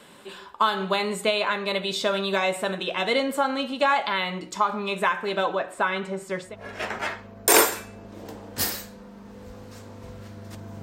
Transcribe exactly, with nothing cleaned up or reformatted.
On Wednesday, I'm going to be showing you guys some of the evidence on leaky gut and talking exactly about what scientists are saying.